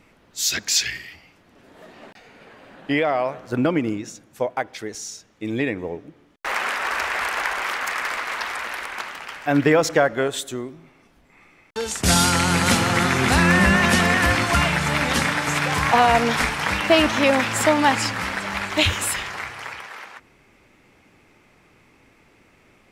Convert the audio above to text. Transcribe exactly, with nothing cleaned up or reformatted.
Sexy. Here are the nominees for actress in leading role. And the Oscar goes to... Um, thank you so much. Thanks.